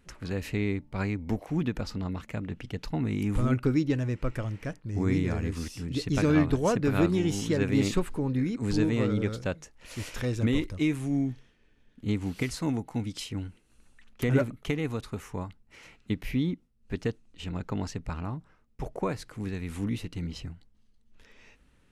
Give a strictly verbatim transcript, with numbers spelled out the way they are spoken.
Vous avez fait, pareil, beaucoup de personnes remarquables depuis quatre ans. Mais Pendant vous... le Covid, il n'y en avait pas quarante-quatre. Mais oui, oui allez, vous, ils ont grave. eu le droit de venir grave. ici vous avec avez, des sauf-conduits. Vous pour, avez un Ilopstat. C'est très important. Mais et vous, et vous, quelles sont vos convictions ? Quelle, Alors, est, quelle est votre foi ? Et puis, peut-être, j'aimerais commencer par là. Pourquoi est-ce que vous avez voulu cette émission ?